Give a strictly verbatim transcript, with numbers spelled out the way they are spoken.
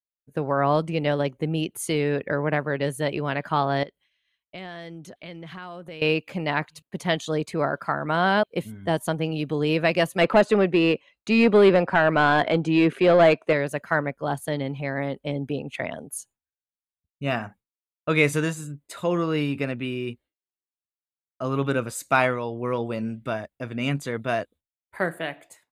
the world, you know, like the meat suit or whatever it is that you want to call it, and and how they connect potentially to our karma, if mm. that's something you believe. I guess my question would be, do you believe in karma, and do you feel like there's a karmic lesson inherent in being trans? Yeah. Okay, so this is totally going to be a little bit of a spiral whirlwind but of an answer, but perfect.